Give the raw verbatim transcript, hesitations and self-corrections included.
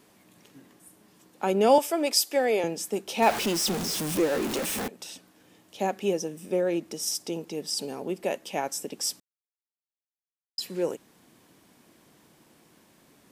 I know from experience that cat pee smells very different. Cat pee has a very distinctive smell. We've got cats that experience really